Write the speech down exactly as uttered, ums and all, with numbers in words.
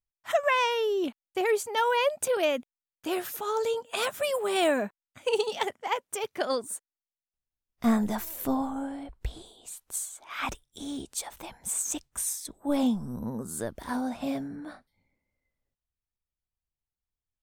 Hooray! There's no end to it. They're falling everywhere. Yeah, that tickles. And the four beasts had each of them six wings about him.